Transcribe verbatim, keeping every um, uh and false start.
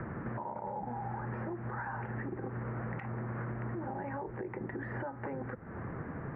Oh, I'm so proud of you. Well, I hope they can do something for